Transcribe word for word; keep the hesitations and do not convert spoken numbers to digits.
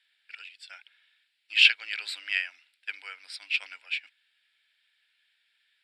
Rodzice niczego nie rozumieją. Tym byłem nasączony właśnie.